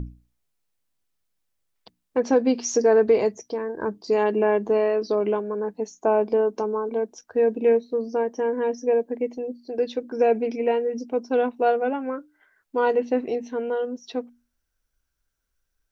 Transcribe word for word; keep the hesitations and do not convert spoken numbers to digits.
E, tabii ki sigara bir etken. Akciğerlerde zorlanma, nefes darlığı, damarları tıkıyor. Biliyorsunuz zaten her sigara paketinin üstünde çok güzel bilgilendirici fotoğraflar var ama maalesef insanlarımız çok